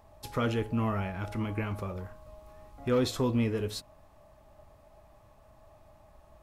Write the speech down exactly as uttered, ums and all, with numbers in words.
Project Norai after my grandfather. He always told me that if